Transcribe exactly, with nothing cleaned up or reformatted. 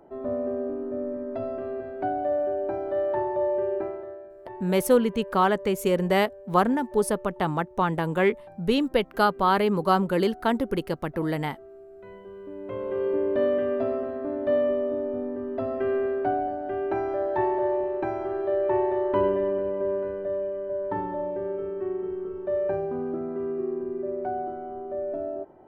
Mesolithic காலத்தைச் சேர்ந்த வர்ணம் பூசப்பட்ட மட்பாண்டங்கள் பீம்பேட்கா பாறை முகாம்களில் கண்டுபிடிக்கப்பட்டுள்ளன.